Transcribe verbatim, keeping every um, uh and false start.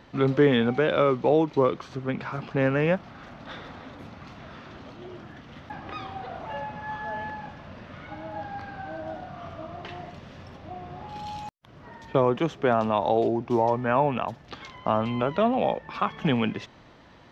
There's been a bit of road works I think happening here. So I'll just be on that old road now now, and I don't know what's happening with this.